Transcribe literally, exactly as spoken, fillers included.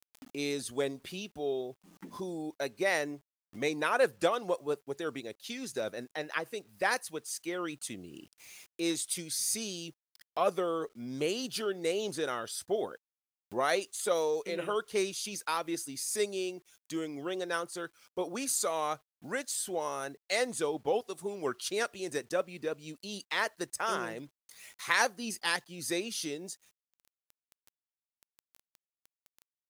is when people who, again, may not have done what, what, what they're being accused of. And, and I think that's what's scary to me, is to see other major names in our sport, right? So in mm-hmm. her case, she's obviously singing, doing ring announcer, but we saw Rich Swann, Enzo, both of whom were champions at W W E at the time, mm-hmm. have these accusations.